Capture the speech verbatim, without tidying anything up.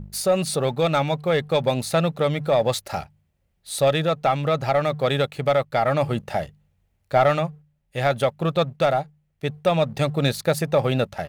ପାର୍କିନ୍‌ସନ୍‌ସ୍ ରୋଗ ନାମକ ଏକ ବଂଶାନୁକ୍ରମିକ ଅବସ୍ଥା ଶରୀର ତାମ୍ର ଧାରଣ କରିରଖିବାର କାରଣ ହୋଇଥାଏ କାରଣ ଏହା ଯକୃତ ଦ୍ୱାରା ପିତ୍ତ ମଧ୍ୟକୁ ନିଷ୍କାସିତ ହୋଇନଥାଏ ।